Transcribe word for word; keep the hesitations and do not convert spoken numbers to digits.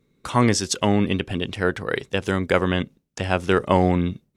Kong is its own independent territory. They have their own government. They have their own